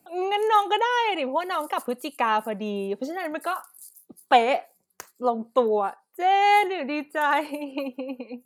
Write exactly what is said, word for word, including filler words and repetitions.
งั้นน้องก็ได้ดิเพราะว่าน้องกลับพฤศจิกาพอดีเพราะฉะนั้นมันก็เป๊ะลงตัวเจ๊หนูดีใจ